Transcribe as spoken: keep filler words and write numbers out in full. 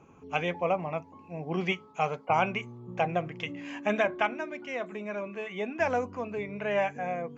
அதே போல் மன உறுதி, அதை தாண்டி தன்னம்பிக்கை. இந்த தன்னம்பிக்கை அப்படிங்கிறது வந்து எந்த அளவுக்கு வந்து இன்றைய